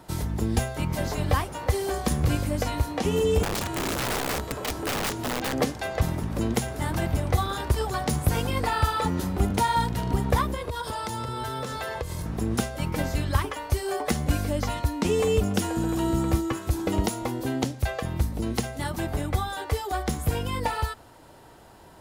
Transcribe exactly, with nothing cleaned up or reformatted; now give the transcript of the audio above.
Because you like to, because you need to. Now if you want to, sing it out with love, with love in your heart. Because you like to, because you need to. Now if you want to, sing it out.